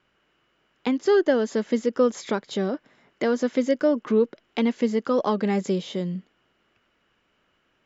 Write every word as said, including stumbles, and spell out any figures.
And so there was a physical structure, there was a physical group and a physical organisation.